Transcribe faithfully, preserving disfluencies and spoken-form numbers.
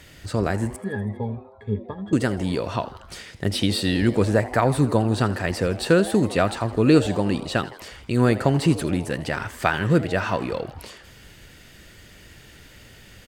说来自自然风可以帮助降低油耗。但其实如果是在高速公路上开车，车速只要超过六十公里以上，因为空气阻力增加，反而会比较耗油。